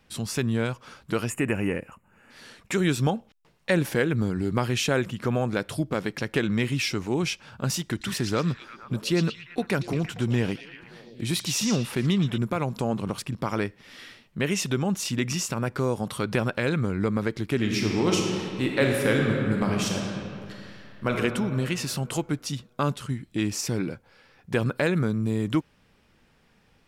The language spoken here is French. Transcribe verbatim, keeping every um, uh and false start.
son seigneur de rester derrière. Curieusement, Helphelm, le maréchal qui commande la troupe avec laquelle Merry chevauche, ainsi que tous ses hommes, ne tiennent aucun compte de Merry. Et jusqu'ici, on fait mine de ne pas l'entendre lorsqu'il parlait. Merry se demande s'il existe un accord entre Dernhelm, l'homme avec lequel il chevauche, et Helphelm, le maréchal. Malgré tout, Merry se sent trop petit, intrus et seul. Dernhelm n'est d'aucun